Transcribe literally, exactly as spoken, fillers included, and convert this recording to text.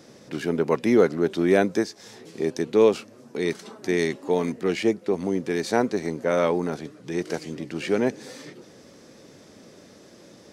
Institución Deportiva, el Club de Estudiantes, este, todos este, con proyectos muy interesantes en cada una de estas instituciones.